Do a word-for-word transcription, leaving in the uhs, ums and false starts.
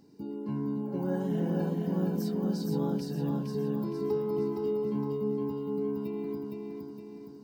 Where once was water,